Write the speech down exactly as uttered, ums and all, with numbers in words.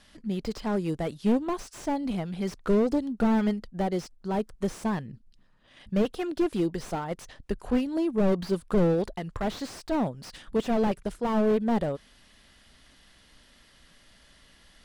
me to tell you that you must send him his golden garment that is like the sun. Make him give you, besides, the queenly robes of gold and precious stones, which are like the flowery meadow.